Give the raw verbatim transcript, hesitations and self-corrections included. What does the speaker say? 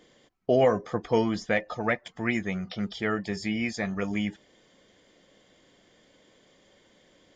Orr proposed that correct breathing can cure disease and relieve